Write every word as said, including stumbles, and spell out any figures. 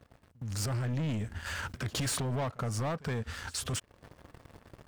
взагалі такі слова казати стосовно